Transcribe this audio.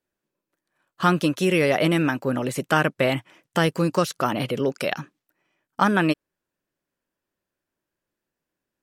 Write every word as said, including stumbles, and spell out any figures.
Hankin kirjoja enemmän kuin olisi tarpeen tai kuin koskaan ehdin lukea. Annani